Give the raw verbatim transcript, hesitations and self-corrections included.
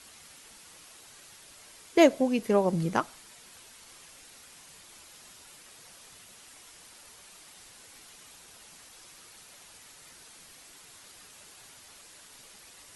네, 고기 들어갑니다.